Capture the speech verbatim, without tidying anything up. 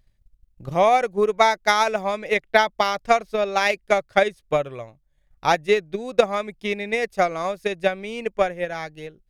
घर घुरबा काल हम एकटा पाथर सँ लागि क खसि पड़लहुँ आ जे दूध हम किनने छलहुँ से जमीन पर हेरा गेल।